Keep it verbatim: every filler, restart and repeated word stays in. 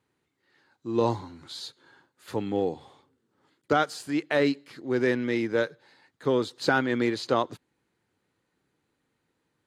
longs for more. That's the ache within me that caused Sammy and me to start the